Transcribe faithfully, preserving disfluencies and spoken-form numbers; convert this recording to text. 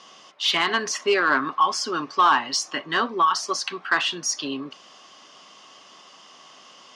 Shannon's theorem also implies that no lossless compression scheme